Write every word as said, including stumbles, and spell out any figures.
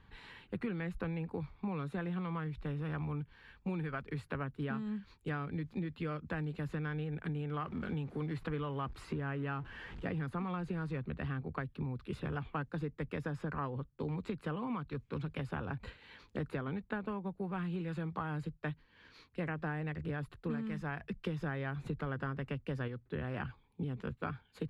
Ja kyllä meistä on niin kuin, mulla on siellä ihan oma yhteisö ja mun, mun hyvät ystävät ja, mm. ja nyt, nyt jo tämän ikäisenä niin, niin, la, niin kuin ystävillä on lapsia ja, ja ihan samanlaisia asioita me tehdään kuin kaikki muutkin siellä, vaikka sitten kesässä rauhoittuu, mutta sitten siellä on omat juttunsa kesällä. Että et siellä on nyt tämä toukokuu vähän hiljaisempaa ja sitten kerätään energiaa, sitten tulee mm. kesä, kesä ja sitten aletaan tekemään kesäjuttuja ja, ja tota, sitten